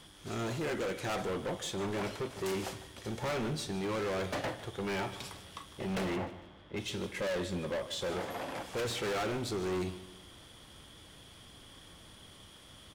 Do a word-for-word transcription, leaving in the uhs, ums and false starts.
Uh, here I've got a cardboard box, and I'm going to put the components in the order I took them out in the, each of the trays in the box. So the first three items are the